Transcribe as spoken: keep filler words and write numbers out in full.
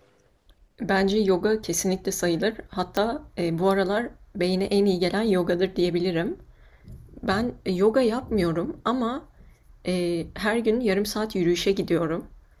Bence yoga kesinlikle sayılır. Hatta e, bu aralar beyne en iyi gelen yogadır diyebilirim. Ben yoga yapmıyorum ama e, her gün yarım saat yürüyüşe gidiyorum.